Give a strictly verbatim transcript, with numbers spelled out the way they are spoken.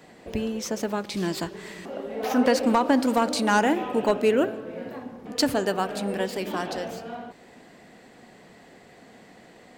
Să se vaccineze. Sunteți cumva pentru vaccinare cu copilul? Ce fel de vaccin vreți să-i faceți?